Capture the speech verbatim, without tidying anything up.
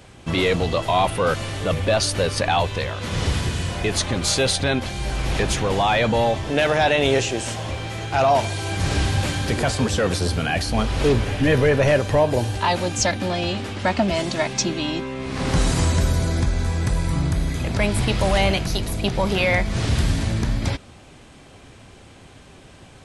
Be able to offer the best that's out there. It's consistent, it's reliable. Never had any issues at all. The customer service has been excellent. We've never ever had a problem. I would certainly recommend DirecTV. It brings people in, it keeps people here.